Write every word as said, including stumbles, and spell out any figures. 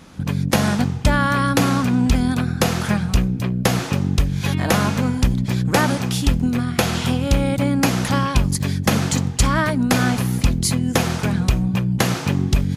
than a diamond in a crown. And I would rather keep my head in the clouds than to tie my feet to the ground.